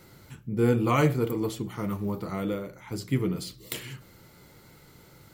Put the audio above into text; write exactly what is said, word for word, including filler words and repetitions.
the life that Allah subhanahu wa ta'ala has given us.